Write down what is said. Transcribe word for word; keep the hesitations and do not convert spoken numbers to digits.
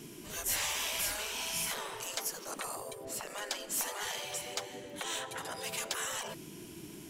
E to the O. Say my name, say my name. I'ma make it mine.